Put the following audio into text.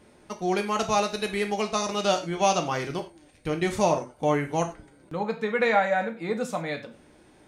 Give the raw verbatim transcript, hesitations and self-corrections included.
കൂളിമാട് പാലത്തിന്റെ ബീമുകൾ തകർന്നത് വിവാദമായിരുന്നു. Twenty four Kozhikode. ലോകത്തെവിടെയായാലും ഏത് സമയത്തും